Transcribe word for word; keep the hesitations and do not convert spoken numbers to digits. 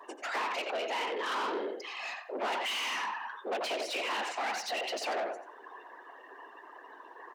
practically then, um, what what tips do you have for us to, to sort of